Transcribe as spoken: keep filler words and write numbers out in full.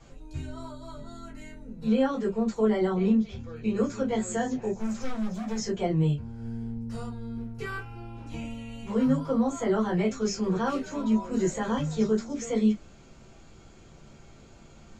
Il est hors de contrôle alors Mimp, une autre personne, au comptoir lui dit de se calmer. Bruno commence alors à mettre son bras autour du cou de Sarah qui retrouve ses rifles.